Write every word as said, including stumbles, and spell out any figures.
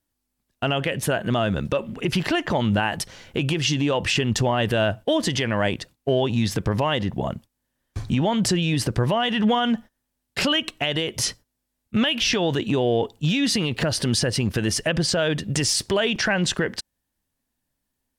And I'll get to that in a moment. But if you click on that, it gives you the option to either auto-generate or use the provided one. You want to use the provided one, click Edit. Make sure that you're using a custom setting for this episode. Display transcript.